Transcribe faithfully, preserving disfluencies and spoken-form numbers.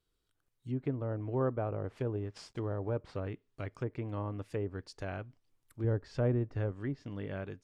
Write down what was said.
You can learn more about our affiliates through our website by clicking on the Favorites tab. We are excited to have recently added